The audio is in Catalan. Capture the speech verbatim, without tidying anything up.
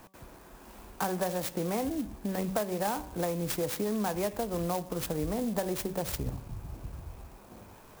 El desistiment no impedirà la iniciació immediata d'un nou procediment de licitació.